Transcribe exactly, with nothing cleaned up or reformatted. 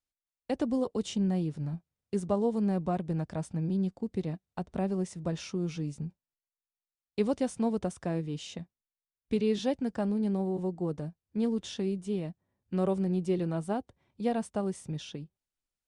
Это было очень наивно. Избалованная Барби на красном мини-купере отправилась в большую жизнь. И вот я снова таскаю вещи. Переезжать накануне Нового года – не лучшая идея, но ровно неделю назад я рассталась с Мишей.